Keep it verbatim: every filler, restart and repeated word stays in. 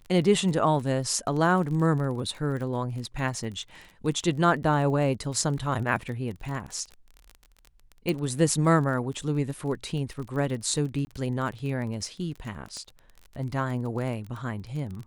In addition to all this, a loud murmur was heard along his passage, which did not die away till some time after he had passed. It was this murmur which Louis the Fourteenth regretted so deeply not hearing as he passed, and dying away behind him.